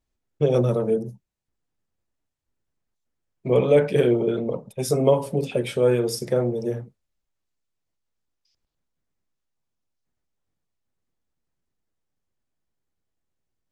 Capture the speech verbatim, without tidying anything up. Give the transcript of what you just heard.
يا نهار أبيض. بقول لك آه، تحس إن الموقف مضحك شوية، بس كمل يعني.